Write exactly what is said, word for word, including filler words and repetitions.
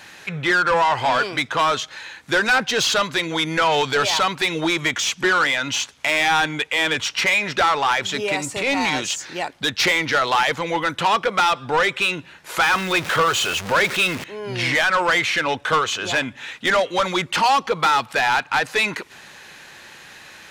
dear to our heart mm. because they're not just something we know, they're yeah. something we've experienced, and and it's changed our lives. It yes, continues it yep. to change our life, and we're going to talk about breaking family curses, breaking mm. generational curses. Yep. And you know, when we talk about that, I think